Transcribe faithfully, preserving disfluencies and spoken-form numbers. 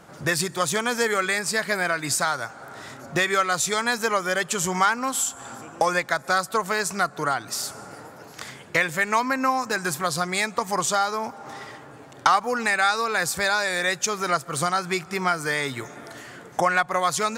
de situaciones de violencia generalizada, de violaciones de los derechos humanos o de catástrofes naturales. El fenómeno del desplazamiento forzado ha vulnerado la esfera de derechos de las personas víctimas de ello. Con la aprobación de